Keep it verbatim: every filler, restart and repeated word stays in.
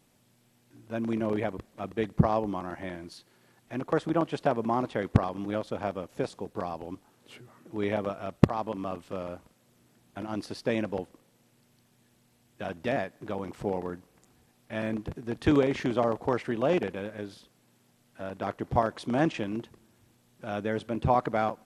then we know we have a, a big problem on our hands. And of course, we don't just have a monetary problem, we also have a fiscal problem. Sure. We have a, a problem of uh, an unsustainable uh, debt going forward. And the two issues are, of course, related. As uh, Doctor Parks mentioned, uh, there's been talk about